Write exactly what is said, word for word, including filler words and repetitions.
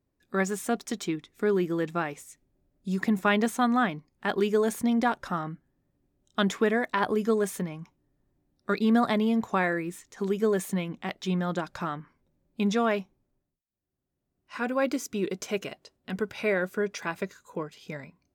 or as a substitute for legal advice. You can find us online at legal listening dot com, on Twitter at legal listening, or email any inquiries to legal listening at gmail dot com. Enjoy! How do I dispute a ticket and prepare for a traffic court hearing?